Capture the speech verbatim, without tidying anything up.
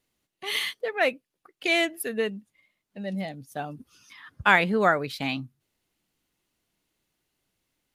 They're like kids and then and then him. So all right, who are we, Shane?